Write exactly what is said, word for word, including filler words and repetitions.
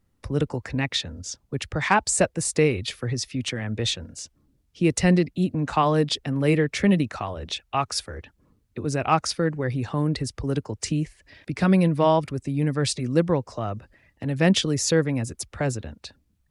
political connections, which perhaps set the stage for his future ambitions. He attended Eton College and later Trinity College, Oxford. It was at Oxford where he honed his political teeth, becoming involved with the University Liberal Club and eventually serving as its president.